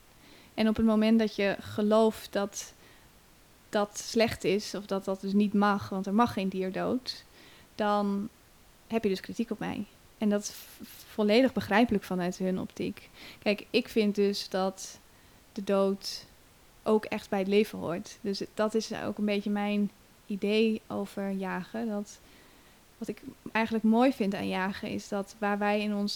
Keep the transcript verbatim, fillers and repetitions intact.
En op het moment dat je gelooft dat dat slecht is, of dat dat dus niet mag, want er mag geen dier dood, dan heb je dus kritiek op mij. En dat is volledig begrijpelijk vanuit hun optiek. Kijk, ik vind dus dat de dood ook echt bij het leven hoort. Dus dat is ook een beetje mijn idee over jagen. Dat, wat ik eigenlijk mooi vind aan jagen is dat waar wij in ons